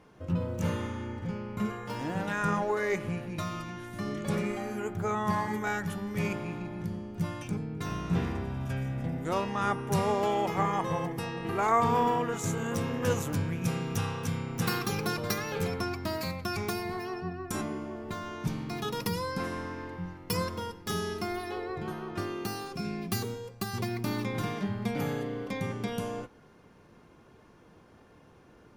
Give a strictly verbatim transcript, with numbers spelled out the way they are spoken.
And I wait for you to come back to me, 'cause my poor heart lawless in misery.